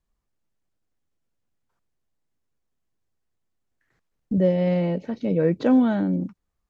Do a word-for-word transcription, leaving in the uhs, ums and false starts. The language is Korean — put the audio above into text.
근데 사실 열정은